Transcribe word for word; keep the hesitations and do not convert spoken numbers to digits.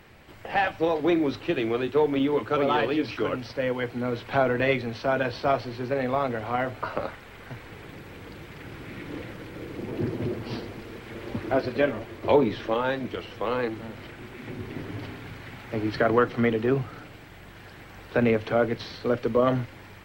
Half thought Wing was kidding when they told me you were cutting well, your leave short. I just couldn't stay away from those powdered eggs and sawdust sausages any longer, Harv. How's the General? Oh, he's fine, just fine. Think he's got work for me to do? Plenty of targets left to bomb?